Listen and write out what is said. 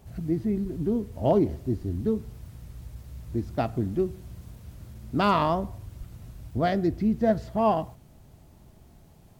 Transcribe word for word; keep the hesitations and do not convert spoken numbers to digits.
This will do? Oh yes, this will do. This cup will do. Now, when the teacher saw